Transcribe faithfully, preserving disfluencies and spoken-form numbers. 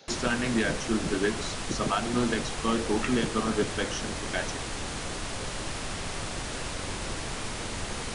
Understanding the actual physics, some animals exploit total internal reflection for catching.